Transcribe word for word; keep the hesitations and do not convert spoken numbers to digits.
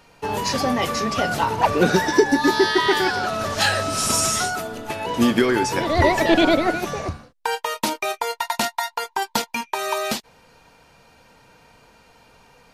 吃酸奶汁甜吧。你比我有钱。